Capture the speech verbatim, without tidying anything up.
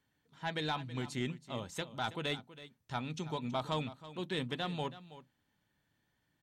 hai mươi lăm mười chín ở séc ba quyết định, thắng Trung Quốc ba không, đội tuyển Việt Nam một.